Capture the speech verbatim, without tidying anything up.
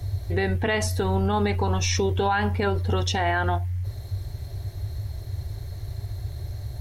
Ben presto un nome conosciuto anche oltreoceano.